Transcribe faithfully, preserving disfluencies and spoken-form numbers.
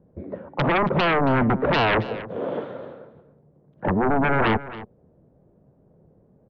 I'm calling you because I really, really like